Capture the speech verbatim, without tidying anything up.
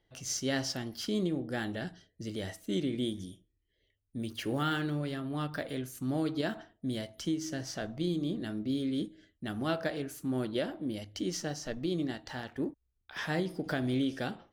kisiasa nchini Uganda ziliathiri ligi. Michuano ya mwaka elfu moja mia tisa sabini na mbili na mwaka elfu moja mia tisa sabini na tatu haikukamilika